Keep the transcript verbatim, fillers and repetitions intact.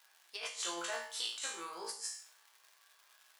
Yes, daughter, keep to rules.